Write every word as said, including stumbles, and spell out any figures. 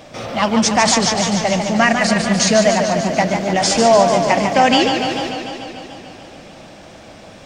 En alguns casos ajuntarem comarques en funció de la quantitat de població o del territori.